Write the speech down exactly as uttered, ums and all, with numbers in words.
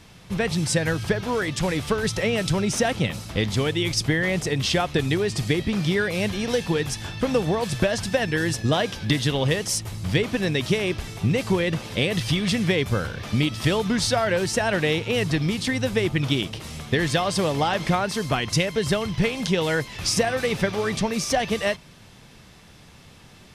Convention Center, February twenty-first and twenty-second. Enjoy the experience and shop the newest vaping gear and e-liquids from the world's best vendors like Digital Hits, Vapin' in the Cape, Niquid, and Fusion Vapor. Meet Phil Busardo Saturday and Dimitri the Vapin' Geek. There's also a live concert by Tampa's own Painkiller Saturday, February twenty-second at